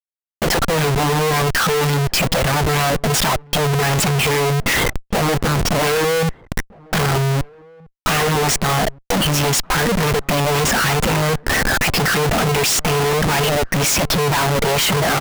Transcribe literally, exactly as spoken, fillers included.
It took her a really long time to get over it and stop demonizing him. They were both young. Um, I was not the easiest partner to be with either. I can kind of understand why he would be seeking validation